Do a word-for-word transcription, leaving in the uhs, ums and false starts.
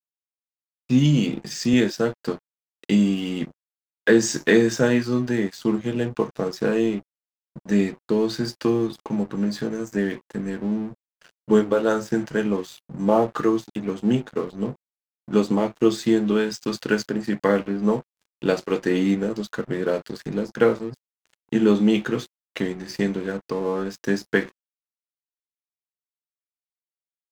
Sí, sí, exacto. Y es, es ahí es donde surge la importancia de, de todos estos, como tú mencionas, de tener un buen balance entre los macros y los micros, ¿no? Los macros siendo estos tres principales, ¿no? Las proteínas, los carbohidratos y las grasas, y los micros, que viene siendo ya todo este espectro.